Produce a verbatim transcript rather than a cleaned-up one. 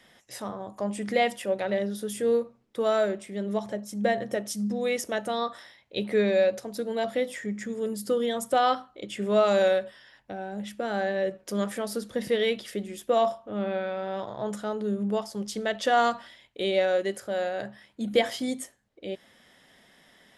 Enfin, quand tu te lèves, tu regardes les réseaux sociaux, toi, heu, tu viens de voir ta petite ba ta petite bouée ce matin et que trente secondes après, tu tu ouvres une story Insta et tu vois, heu heu, je sais pas, heu, ton influenceuse préférée qui fait du sport, heu, en train de boire son petit matcha et heu, d'être, heu, hyper fit